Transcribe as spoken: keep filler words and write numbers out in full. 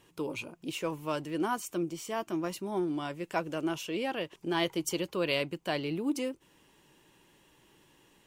тоже. Еще в двенадцатом, десятом, восьмом веках до нашей эры на этой территории обитали люди.